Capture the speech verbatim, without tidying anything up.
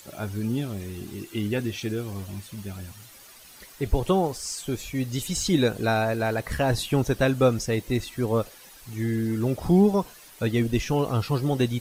à venir, et il y a des chefs-d'œuvre ensuite derrière. Et pourtant, ce fut difficile, la, la, la création de cet album. Ça a été sur du long cours, il y a eu des ch- un changement d'éditeur